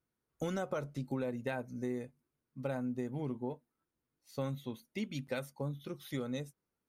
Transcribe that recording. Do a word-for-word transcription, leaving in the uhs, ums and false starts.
Una particularidad de Brandeburgo son sus típicas construcciones